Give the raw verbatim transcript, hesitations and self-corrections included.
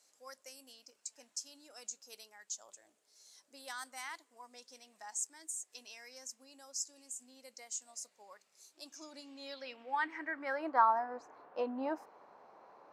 support they need to continue educating our children. Beyond that, we're making investments in areas we know students need additional support, including nearly one hundred million dollars in new